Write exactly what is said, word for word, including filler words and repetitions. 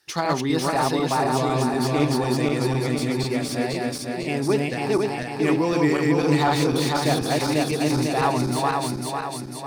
try to reestablish and with that, you know, will we be able to have some success? I think it is balance.